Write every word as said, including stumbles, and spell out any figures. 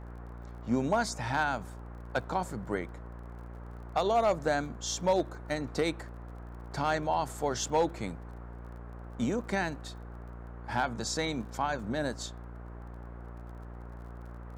You must have a coffee break. A lot of them smoke and take time off for smoking. You can't have the same five minutes